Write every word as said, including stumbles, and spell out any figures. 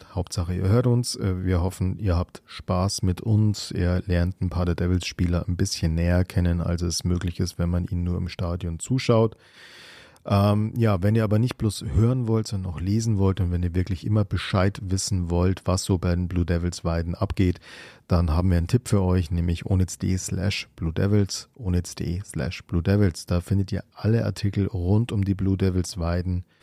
Hauptsache, ihr hört uns. Wir hoffen, ihr habt Spaß mit uns. Ihr lernt ein paar der Devils-Spieler ein bisschen näher kennen, als es möglich ist, wenn man ihnen nur im Stadion zuschaut. Ähm, ja, wenn ihr aber nicht bloß hören wollt, sondern auch lesen wollt und wenn ihr wirklich immer Bescheid wissen wollt, was so bei den Blue Devils Weiden abgeht, dann haben wir einen Tipp für euch, nämlich onitz.de slash Blue Devils, onitz.de slash Blue Devils. Da findet ihr alle Artikel rund um die Blue Devils Weiden,